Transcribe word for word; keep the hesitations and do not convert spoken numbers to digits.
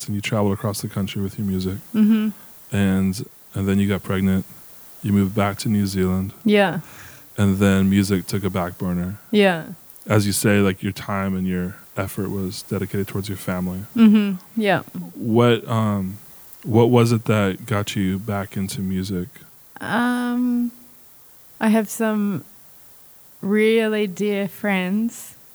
and you traveled across the country with your music. Mm-hmm. And and then you got pregnant. You moved back to New Zealand. Yeah. And then music took a back burner. Yeah. As you say, like your time and your effort was dedicated towards your family. Mm-hmm. Yeah. What um, what was it that got you back into music? Um, I have some really dear friends